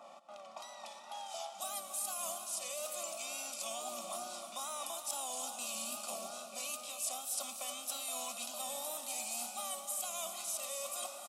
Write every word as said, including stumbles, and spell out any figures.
Some friends or you'll be lonely. One sound, seven.